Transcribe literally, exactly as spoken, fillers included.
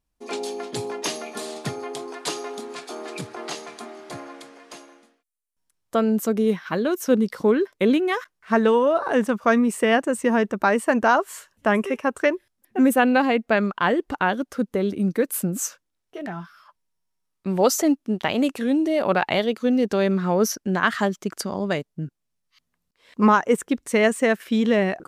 Dann sage ich Hallo zur Nicole Ellinger. Hallo, also freue mich sehr, dass ich heute dabei sein darf. Danke, Katrin. Wir sind da heute beim Alp Art Hotel in Götzens. Genau. Was sind denn deine Gründe oder eure Gründe, da im Haus nachhaltig zu arbeiten? Ma, es gibt sehr, sehr viele